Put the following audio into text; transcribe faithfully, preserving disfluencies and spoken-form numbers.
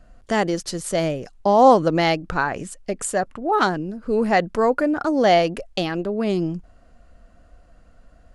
That is to say, all the magpies except one who had broken a leg and a wing.